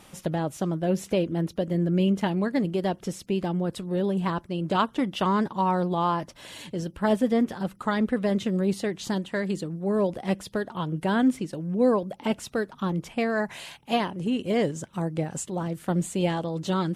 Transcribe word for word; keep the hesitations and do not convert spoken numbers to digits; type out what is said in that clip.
about some of those statements. But in the meantime, we're going to get up to speed on what's really happening. Doctor John R. Lott is the president of Crime Prevention Research Center. He's a world expert on guns. He's a world expert on terror. And he is our guest live from Seattle. John,